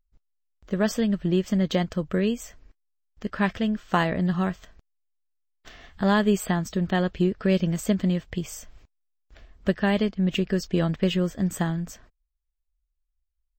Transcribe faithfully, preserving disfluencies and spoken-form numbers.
the rustling of leaves in a gentle breeze, the crackling fire in the hearth. Allow these sounds to envelop you, creating a symphony of peace. But guided imagery goes beyond visuals and sounds.